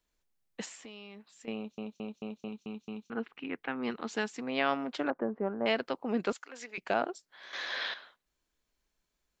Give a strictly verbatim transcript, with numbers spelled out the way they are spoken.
Sí, sí, sí, sí, sí, sí, sí, sí. No, es que yo también, o sea, sí me llama mucho la atención leer documentos clasificados,